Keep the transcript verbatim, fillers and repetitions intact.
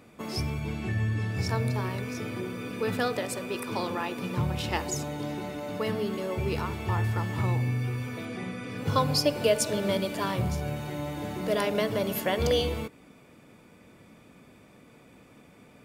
Sometimes we feel there's a big hole right in our chest when we know we are far from home. Homesick gets me many times, but I met many friendly,